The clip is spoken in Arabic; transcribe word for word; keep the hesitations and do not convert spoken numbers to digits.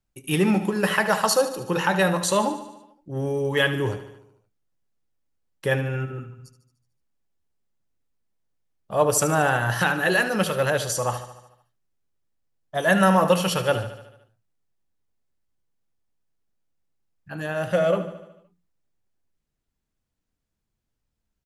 يلموا كل حاجه حصلت وكل حاجه ناقصاهم ويعملوها. كان اه بس انا انا قلقان ما اشغلهاش الصراحه. قلقان إن انا ما اقدرش اشغلها. يعني يا رب.